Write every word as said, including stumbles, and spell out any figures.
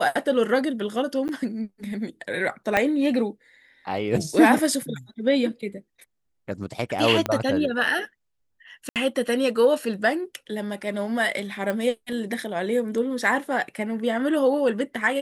وقتلوا الراجل بالغلط وهم يعني طالعين يجروا ايوه. وقفشوا في العربية كده. كانت مضحكه في قوي حتة اللقطه تانية دي. بقى، في حتة تانية جوه في البنك، لما كانوا هما الحرامية اللي دخلوا عليهم دول، مش عارفة كانوا بيعملوا هو والبت حاجة